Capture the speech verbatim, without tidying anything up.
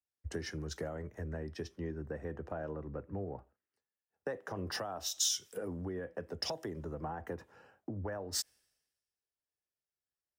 competition was going, and they just knew that they had to pay a little bit more. That contrasts uh, where at the top end of the market, well